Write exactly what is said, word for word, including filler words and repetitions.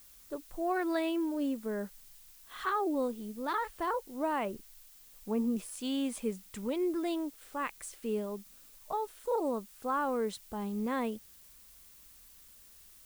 The poor lame weaver, how will he laugh outright when he sees his dwindling flax field all full of flowers by night?